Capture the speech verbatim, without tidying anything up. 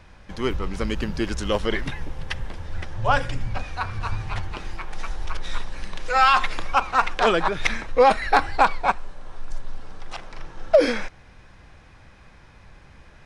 Do it, but I'm just make him do it just to laugh at it. What? Oh, like that.